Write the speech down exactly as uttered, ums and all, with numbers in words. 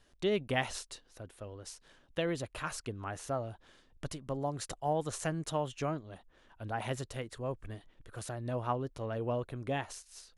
"Dear guest," said Pholus, "there is a cask in my cellar, but it belongs to all the centaurs jointly, and I hesitate to open it because I know how little they welcome guests."